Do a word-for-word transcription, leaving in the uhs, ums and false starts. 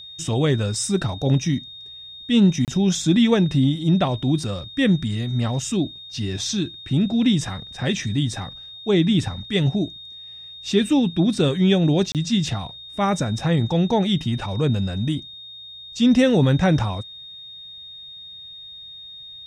所谓的思考工具，并举出实例问题，引导读者辨别、描述、解释、评估立场、采取立场、为立场辩护，协助读者运用逻辑技巧，发展参与公共议题讨论的能力。今天我们探讨